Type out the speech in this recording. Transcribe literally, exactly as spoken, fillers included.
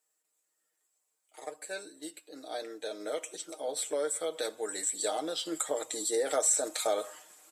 Arkel liegt in einem der nördlichen Ausläufer der bolivianischen Cordillera Central.